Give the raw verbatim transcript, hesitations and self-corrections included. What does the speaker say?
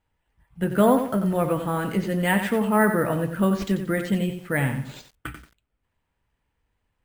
The Gulf of Morbihan is a natural harbour on the coast of Brittany, France.